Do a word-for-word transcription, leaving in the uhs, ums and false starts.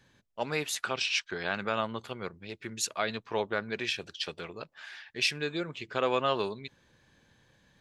Ama hepsi karşı çıkıyor. Yani ben anlatamıyorum. Hepimiz aynı problemleri yaşadık çadırda. E şimdi diyorum ki karavanı alalım.